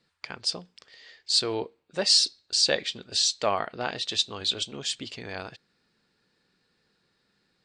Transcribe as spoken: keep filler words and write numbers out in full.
cancel. So this section at the start, that is just noise. There's no speaking there.